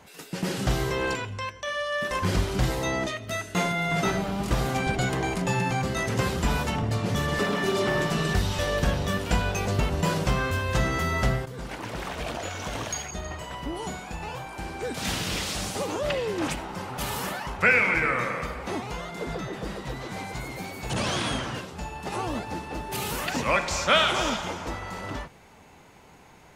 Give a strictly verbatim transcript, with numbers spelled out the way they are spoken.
Failure! Success!